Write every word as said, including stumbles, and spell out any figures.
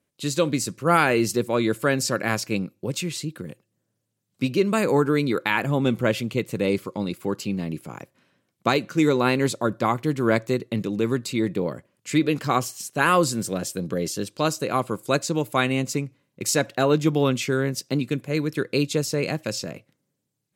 Just don't be surprised if all your friends start asking, what's your secret? Begin by ordering your at-home impression kit today for only fourteen ninety-five. Bite Clear liners are doctor-directed and delivered to your door. Treatment costs thousands less than braces, plus they offer flexible financing, accept eligible insurance, and you can pay with your H S A F S A.